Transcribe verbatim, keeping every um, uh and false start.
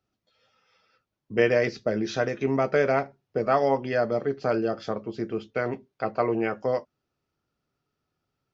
Bere ahizpa Elisarekin batera, pedagogia berritzaileak sartu zituzten Kataluniako